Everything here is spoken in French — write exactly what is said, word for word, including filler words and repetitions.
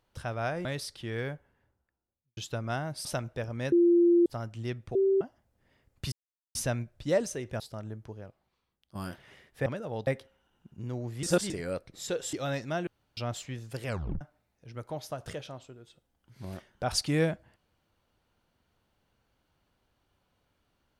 travail, est-ce que, justement, ça me permet de temps de libre pour moi, puis, ça me, puis elle, ça lui permet du temps de libre pour elle. Ouais. Ça permet d'avoir nos vies. Ça, c'est hot. Ça, c'est, honnêtement, là, j'en suis vraiment... Je me considère très chanceux de ça. Ouais. Parce que